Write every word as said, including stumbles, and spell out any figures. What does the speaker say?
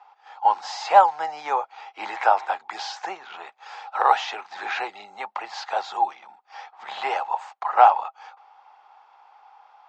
Он сел на нее и летал так бесстыже, росчерк движений непредсказуем, влево, вправо.